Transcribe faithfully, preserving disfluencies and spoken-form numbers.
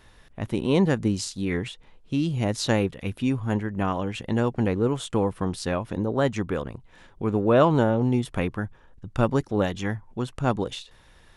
At the end of these years, he had saved a few hundred dollars and opened a little store for himself in the Ledger Building, where the well-known newspaper, the Public Ledger, was published.